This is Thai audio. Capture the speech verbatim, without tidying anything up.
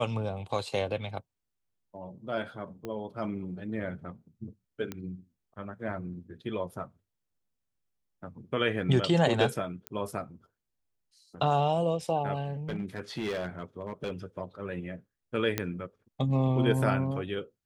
อนเมืองพอแชร์ได้ไหมครับอ๋อได้ครับเราทำไอ้เนี่ยครับเป็นพนักงานอยู่ที่รอสักครับก็เลยเห็นอยู่แบบที่ไหนนะผู้โดยสารรอสักครับอ๋อโลซาครับนเป็นแคชเชียร์ครับแล้วก็เติมสต็อกอะไรเงี้ยก็เลยเห็นแบบอ๋ผู้โดยสาอรเขาเยอะ